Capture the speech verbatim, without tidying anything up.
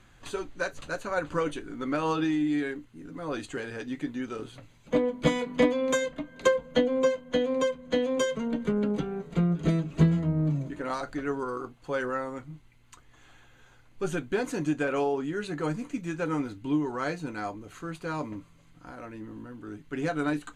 So that's that's how I'd approach it. The melody, uh, the melody straight ahead. You can do those. You can octave or play around. Listen, Benson did that old years ago. I think he did that on his Blue Horizon album, the first album. I don't even remember, but he had a nice